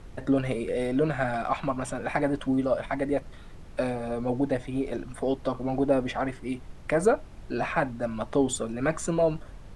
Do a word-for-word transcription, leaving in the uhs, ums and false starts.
لونها ايه، آه، لونها احمر مثلا، الحاجه دي طويله، الحاجه ديت آه، موجوده في في اوضتك، موجوده مش عارف ايه كذا، لحد ما توصل لماكسيمم